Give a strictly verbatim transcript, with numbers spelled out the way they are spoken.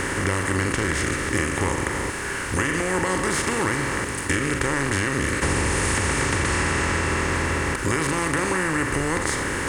documentation, end quote. Read more about this story in the Times Union. Liz Montgomery reports